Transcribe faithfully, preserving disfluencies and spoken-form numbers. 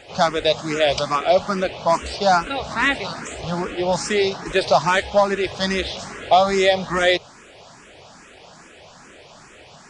cover that we have. If I open the box here, oh, fabulous. You, you will see just a high quality finish, O E M grade.